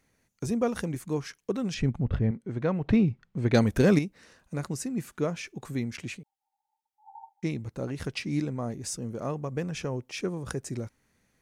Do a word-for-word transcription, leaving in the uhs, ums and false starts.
אז אם בא לכם לפגוש עוד אנשים כמותכם, וגם אותי, וגם את רלי, אנחנו עושים מפגש עוקבים שלישי. בתאריך התשיעי למאי עשרים וארבע, בין השעות שבע וחצי לה.